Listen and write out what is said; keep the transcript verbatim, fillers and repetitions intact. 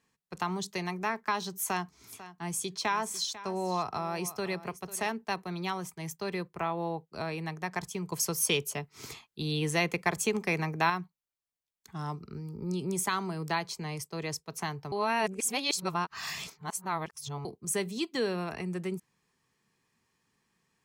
Потому что иногда кажется сейчас, что история про пациента поменялась на историю про иногда картинку в соцсети. И за этой картинкой иногда не самая удачная история с пациентом. Завидую эндодонтистам.